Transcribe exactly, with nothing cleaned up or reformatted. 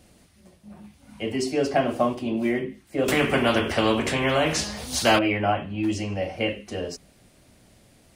If this feels kind of funky and weird, feel free to put another pillow between your legs, so that way you're not using the hip to